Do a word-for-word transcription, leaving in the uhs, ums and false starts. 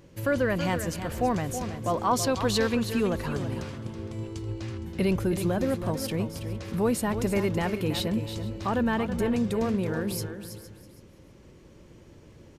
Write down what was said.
further enhances performance while also preserving fuel economy. It includes leather upholstery, voice-activated navigation, automatic dimming door mirrors,